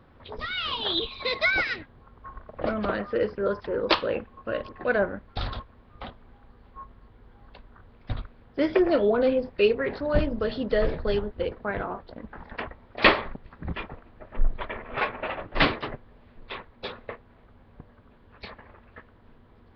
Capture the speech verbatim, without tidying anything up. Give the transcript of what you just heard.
I don't know, it's, it's illustrated, but whatever. This isn't one of his favorite toys, but he does play with it quite often.